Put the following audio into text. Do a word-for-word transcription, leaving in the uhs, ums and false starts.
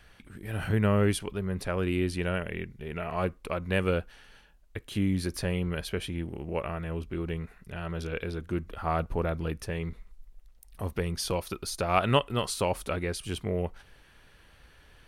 you know, who knows what their mentality is? You know, you, you know, I I'd never accuse a team, especially what Arnell's building, um, as a as a good hard Port Adelaide team, of being soft at the start, and not not soft, I guess, just more